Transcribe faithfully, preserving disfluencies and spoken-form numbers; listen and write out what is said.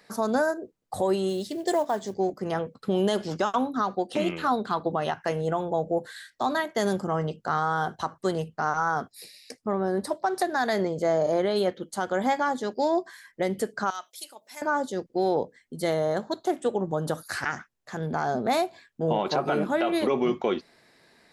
서는 거의 힘들어가지고 그냥 동네 구경하고 K타운 음. 가고 막 약간 이런 거고, 떠날 때는 그러니까 바쁘니까. 그러면 첫 번째 날에는 이제 엘에이에 도착을 해가지고 렌트카 픽업 해가지고 이제 호텔 쪽으로 먼저 가. 간 다음에 뭐 어, 잠깐 헐리... 나 물어볼 거 있...